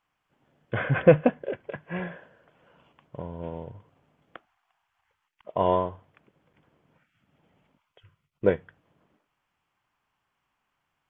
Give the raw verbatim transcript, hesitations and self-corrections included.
어, 아, 네.